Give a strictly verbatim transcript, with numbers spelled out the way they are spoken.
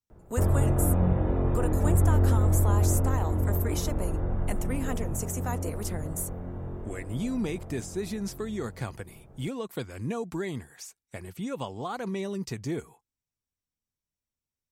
with Quince. Go to quince.com slash style for free shipping and three sixty-five day returns. When you make decisions for your company, you look for the no-brainers. And if you have a lot of mailing to do,